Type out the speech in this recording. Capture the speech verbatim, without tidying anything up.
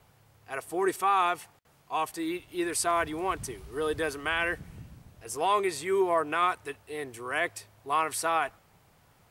at a forty-five off to e either side you want to. It really doesn't matter. As long as you are not the, in direct line of sight